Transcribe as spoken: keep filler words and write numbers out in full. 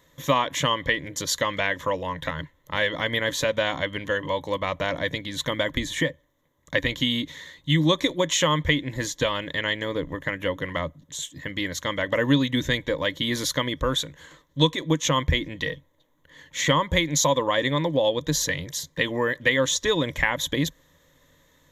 thought Sean Payton's a scumbag for a long time. I, I mean, I've said that. I've been very vocal about that. I think he's a scumbag piece of shit. I think he, you look at what Sean Payton has done, and I know that we're kind of joking about him being a scumbag, but I really do think that, like, he is a scummy person. Look at what Sean Payton did. Sean Payton saw the writing on the wall with the Saints. They were, they are still in cap space